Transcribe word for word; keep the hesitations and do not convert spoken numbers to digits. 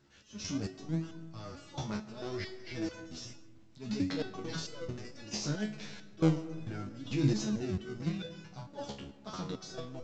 Se soumettront à un formatage généralisé de décret de l'E L cinq, comme le milieu des années deux mille apporte paradoxalement